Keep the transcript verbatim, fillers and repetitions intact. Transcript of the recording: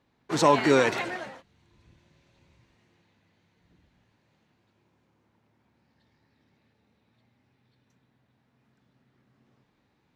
It was all good.